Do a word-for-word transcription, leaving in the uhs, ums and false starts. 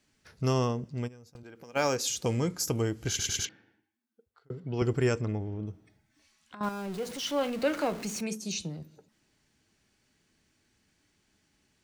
Но мне на самом деле понравилось, что мы с тобой пришли к благоприятному выводу. А, я слушала не только пессимистичные.